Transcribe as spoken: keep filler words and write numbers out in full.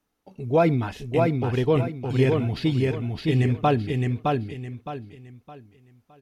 Guaymas, Guaymas, Obregón, Obregón, Hermosillo, en Empalme, en Empalme, en Empalme, en Empalme, en Empalme.